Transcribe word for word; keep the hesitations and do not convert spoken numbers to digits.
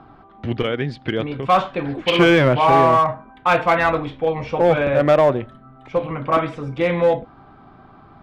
Buda jeden ispirato. Това ще го хвърля. Ще видим, ще видим. Ай, това няма да го използвам, защото е... Емероди. Защото ме прави с геймлоб.